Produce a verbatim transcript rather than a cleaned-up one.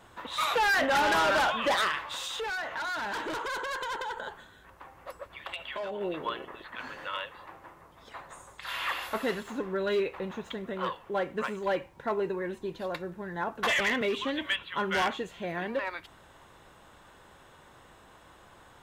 Shut no, up! No, no, no! Shut up! You think you're oh. the only one who's good with knives? Yes. Okay, this is a really interesting thing. Oh, like, this right. is like probably the weirdest detail ever pointed out, but the animation on Wash's hand